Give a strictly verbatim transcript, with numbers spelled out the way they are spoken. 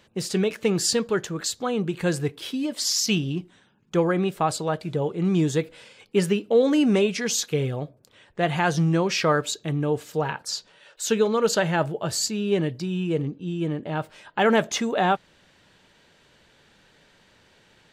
is to make things simpler to explain, because the key of C, do, re, mi, fa, sol, la, ti, do, in music is the only major scale that has no sharps and no flats. So you'll notice I have a C and a D and an E and an F. I don't have two F.